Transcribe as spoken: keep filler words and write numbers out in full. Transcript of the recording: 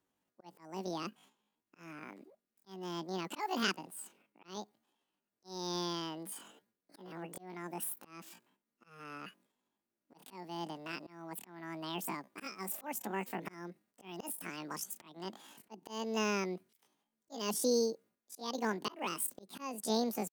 with Olivia. Um, and then, you know, COVID happens, right? And, you know, we're doing all this stuff uh, with COVID and not knowing what's going on there. So I was forced to work from home during this time while she's pregnant. But then, um, you know, she she had to go on bed rest because James was